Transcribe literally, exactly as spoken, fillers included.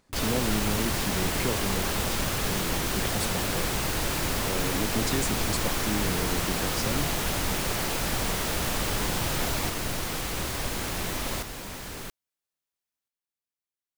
Effectivement, le numérique, il est au cœur de notre activité de transporteur. Euh, notre métier, c'est de transporter euh, des personnes.